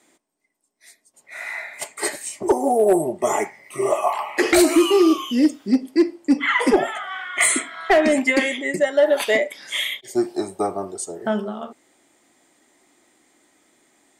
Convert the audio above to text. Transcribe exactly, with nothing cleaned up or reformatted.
Oh my God. I've enjoyed this a little bit. It's, it's done on the side. I love